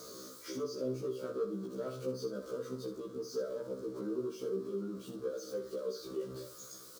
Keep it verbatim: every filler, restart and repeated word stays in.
Schlussendlich hat er die Betrachtungs- und Erforschungsergebnisse auch auf ökologische und evolutive Aspekte ausgedehnt.